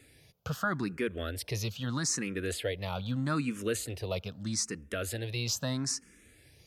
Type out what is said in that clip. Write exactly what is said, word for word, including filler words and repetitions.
preferably good ones, because if you're listening to this right now, you know you've listened to like at least a dozen of these things.